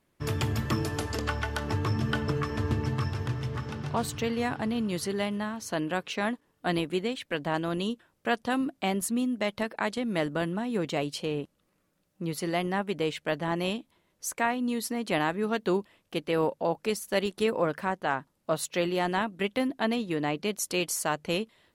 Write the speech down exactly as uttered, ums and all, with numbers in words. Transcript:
Australia અને ન્યૂઝીલેન્ડના સંરક્ષણ અને વિદેશ પ્રધાનોની પ્રથમ એન્ઝમીન બેઠક આજે મેલબર્નમાં યોજાઈ છે. ન્યૂઝીલેન્ડના વિદેશ પ્રધાને સ્કાય ન્યૂઝને જણાવ્યું હતું કે તેઓ ઓકેસ તરીકે ઓળખાતા ઓસ્ટ્રેલિયાના બ્રિટન અને યુનાઇટેડ સ્ટેટ્સ સાથે